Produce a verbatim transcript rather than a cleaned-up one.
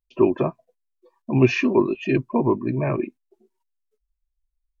daughter, and was sure that she had probably married.